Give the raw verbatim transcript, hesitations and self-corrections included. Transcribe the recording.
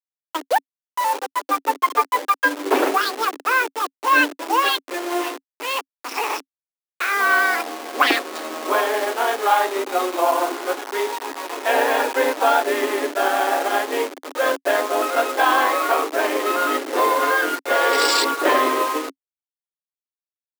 Riding along the street, everybody that I meet says there goes the sky, hooray, he goes, he stays, he stays.